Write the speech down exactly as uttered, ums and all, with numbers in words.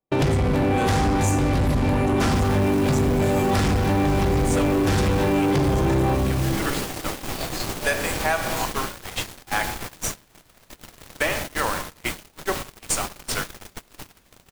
That they have authorization to act against Van Buren, a Georgia police officer,